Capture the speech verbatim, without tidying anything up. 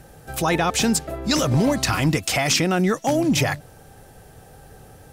flight options, you'll have more time to cash in on your own jackpot.